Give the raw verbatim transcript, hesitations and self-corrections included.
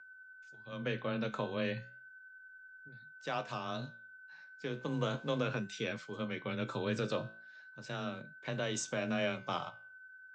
符合美国人的口味，加糖就弄得弄得很甜，符合美国人的口味。这种好像 Panda Express 那样吧。